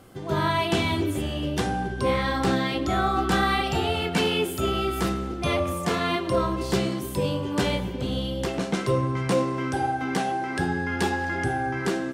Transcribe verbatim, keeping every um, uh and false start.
Y and Z, now I know my A B Cs. Next time won't you sing with me?